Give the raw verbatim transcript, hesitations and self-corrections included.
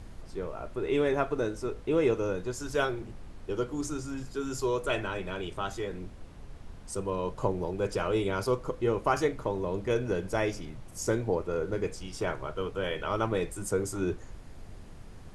就啊，不，因为他不能说，因为有的人就是像有的故事是，就是说在哪里哪里发现什么恐龙的脚印啊，说恐有发现恐龙跟人在一起生活的那个迹象嘛，对不对？然后他们也自称是